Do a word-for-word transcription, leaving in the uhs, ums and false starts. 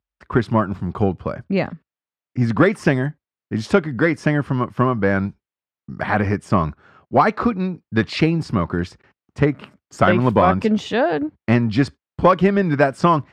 Chris Martin from Coldplay. Yeah. He's a great singer. They just took a great singer from a, from a band, had a hit song. Why couldn't the Chainsmokers take Simon Le Bon and just plug him into that song?